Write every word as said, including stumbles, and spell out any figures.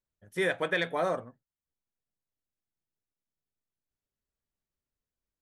Sí, después del Ecuador, ¿no?